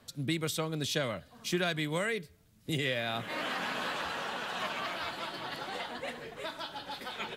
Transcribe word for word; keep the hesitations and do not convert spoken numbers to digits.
Bieber song in the shower. Should I be worried? Yeah.